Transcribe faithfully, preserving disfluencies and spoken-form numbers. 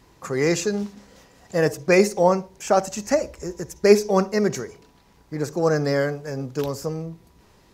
creation, and it's based on shots that you take. It's based on imagery. You're just going in there and, and doing some